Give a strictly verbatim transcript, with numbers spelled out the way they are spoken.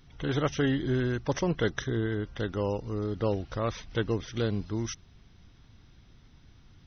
To jest raczej początek tego dołka z tego względu,